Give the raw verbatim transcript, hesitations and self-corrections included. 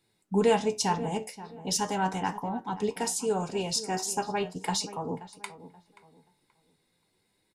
Gure Richardek, esate baterako, aplikazio horri esker zerbait ikasiko du.